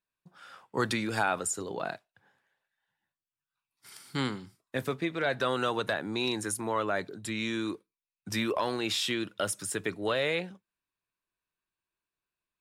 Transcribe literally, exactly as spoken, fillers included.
or do you have a silhouette? Hmm. And for people that don't know what that means, it's more like, do you do you only shoot a specific way?